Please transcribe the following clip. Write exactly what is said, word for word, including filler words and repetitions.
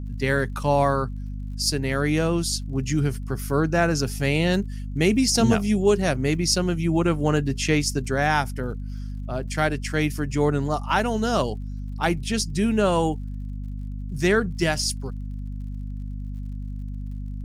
Derek Carr scenarios? Would you have preferred that as a fan? Maybe some no. of you would have. Maybe some of you would have wanted to chase the draft or uh, try to trade for Jordan Love. I don't know. I just do know they're desperate.